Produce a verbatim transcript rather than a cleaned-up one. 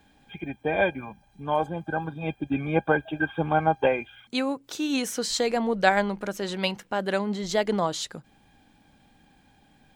Esse critério, nós entramos em epidemia a partir da semana dez. E o que isso chega a mudar no procedimento padrão de diagnóstico?